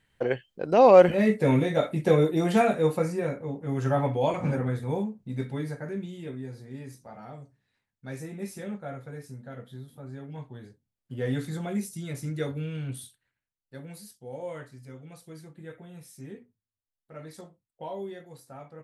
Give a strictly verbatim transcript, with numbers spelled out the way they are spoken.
Cara, é da hora. É, então, legal. Então, eu, eu já, eu fazia, eu, eu jogava bola quando era mais novo, e depois academia, eu ia às vezes, parava. Mas aí nesse ano, cara, eu falei assim, cara, eu preciso fazer alguma coisa. E aí eu fiz uma listinha, assim, de alguns, de alguns esportes, de algumas coisas que eu queria conhecer, para ver se eu, qual eu ia gostar para